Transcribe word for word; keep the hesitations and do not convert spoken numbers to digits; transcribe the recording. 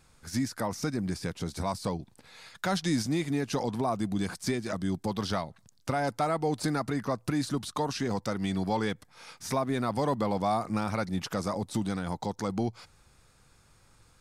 Získal sedemdesiatšesť hlasov. Každý z nich niečo od vlády bude chcieť, aby ju podržal. Traja Tarabovci napríklad prísľub skoršieho termínu volieb. Slaviena Vorobelová, náhradnička za odsúdeného Kotlebu,